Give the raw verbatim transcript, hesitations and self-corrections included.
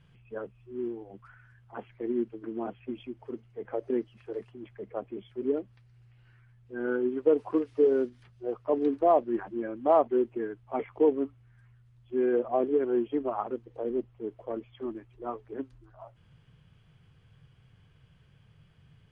سیاسی و عسکری و دیپلوماسیشی کورد پێکهاتەیەکی سەرەکیش پێکهاتەی سووریا جبر کورد قبول نابێ يعني نابێت پاشکۆ بن عالیە رژیمە عرب بەتایبەت کوالیسیۆن ئێتلاف هەم